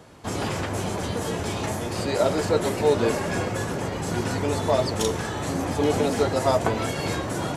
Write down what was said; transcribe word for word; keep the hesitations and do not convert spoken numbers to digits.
You see, as I start to fold it, as even as possible, something's going to start to happen.